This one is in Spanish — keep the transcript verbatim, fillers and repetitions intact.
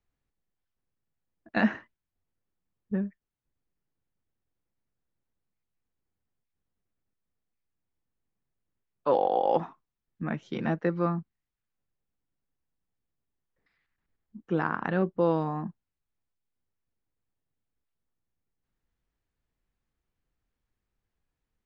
Ah, oh, imagínate, po. Claro, po.